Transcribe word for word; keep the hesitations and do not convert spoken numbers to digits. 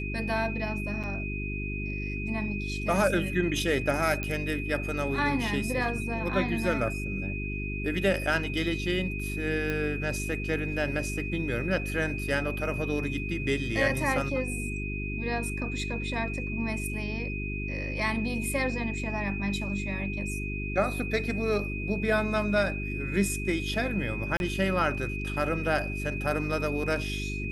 ve daha biraz daha e, dinamik işler Daha özgün bir sevebilirim. şey, daha kendi yapına uygun bir şey Aynen, biraz seçmişsin. da O da aynen güzel aynen. aslında. Ve bir de yani geleceğin e, mesleklerinden, meslek bilmiyorum da trend yani o tarafa doğru gittiği belli. Yani Evet, insan herkes biraz kapış kapış artık bu mesleği e, yani bilgisayar üzerine bir şeyler yapmaya çalışıyor herkes. Cansu peki bu bu bir anlamda risk de içermiyor mu? Hani şey vardır tarımda sen tarımla da uğraş